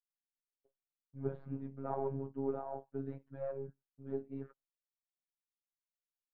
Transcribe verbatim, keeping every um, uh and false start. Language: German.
Müssen die blauen Module auch belegt werden, will E